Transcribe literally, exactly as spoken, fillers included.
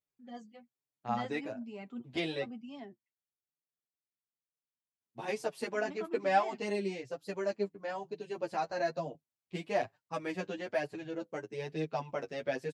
दस गिफ्ट हाँ दस देख, गिफ्ट दिए तूने, गिन ले कभी दिए हैं? भाई सबसे बड़ा तूने गिफ्ट कभी मैं दिए हूँ हैं? तेरे लिए, सबसे बड़ा गिफ्ट मैं हूँ कि तुझे बचाता रहता हूँ। ठीक है, हमेशा तुझे पैसे की जरूरत पड़ती है, तुझे कम पड़ते हैं पैसे,